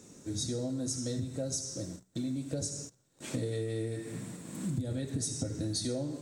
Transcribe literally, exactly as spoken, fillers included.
visiones médicas, bueno, clínicas, eh, diabetes, hipertensión,